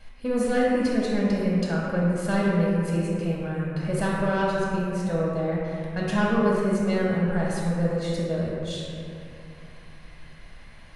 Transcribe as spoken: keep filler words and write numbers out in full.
He was likely to return to Hintock when the cider-making season came round, his apparatus being stored there, and travel with his mill and press from village to village.